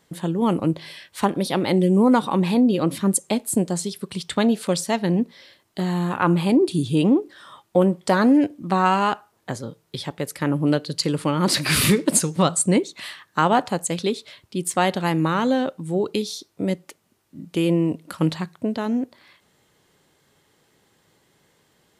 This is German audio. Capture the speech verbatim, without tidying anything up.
verloren und fand mich am Ende nur noch am Handy und fand es ätzend, dass ich wirklich vierundzwanzig sieben äh, am Handy hing. Und dann war, also ich habe jetzt keine hunderte Telefonate geführt, sowas nicht, aber tatsächlich die zwei, drei Male, wo ich mit den Kontakten dann